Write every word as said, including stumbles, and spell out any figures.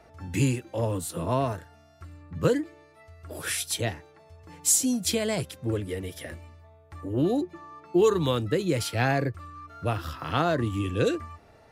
beozor, bir qushcha, sinchalak bo'lgan ekan. U o'rmonda yashar va har yili